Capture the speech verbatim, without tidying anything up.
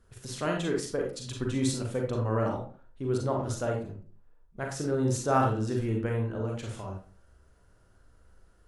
If the stranger expected to produce an effect on Morel, he was not mistaken. Maximilian started as if he had been electrified.